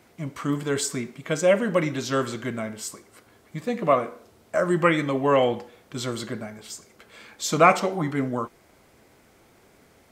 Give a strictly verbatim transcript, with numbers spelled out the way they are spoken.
improve their sleep, because everybody deserves a good night of sleep. If you think about it, everybody in the world deserves a good night of sleep. So that's what we've been working on.